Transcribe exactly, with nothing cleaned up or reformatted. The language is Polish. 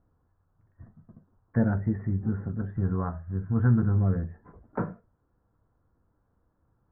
Teraz jesteś dostatecznie zła, więc możemy rozmawiać.